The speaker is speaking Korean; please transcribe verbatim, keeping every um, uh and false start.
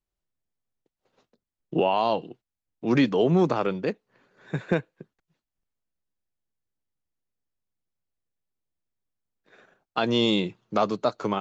와우. 우리 너무 다른데? 아니, 나도 딱 그